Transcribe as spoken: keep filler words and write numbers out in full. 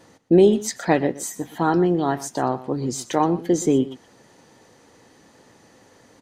Meads credits the farming lifestyle for his strong physique.